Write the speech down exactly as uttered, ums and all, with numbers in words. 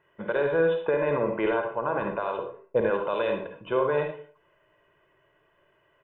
empreses tenen un pilar fonamental en el talent jove